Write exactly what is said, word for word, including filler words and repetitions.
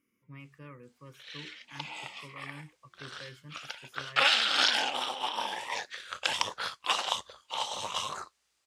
"Bookmaker" refers to an equivalent occupation specialized